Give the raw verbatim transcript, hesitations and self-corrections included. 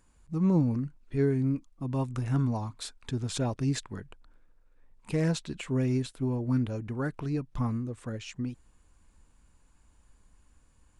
The moon, peering above the hemlocks to the southeastward, cast its rays through a window directly upon the fresh meat.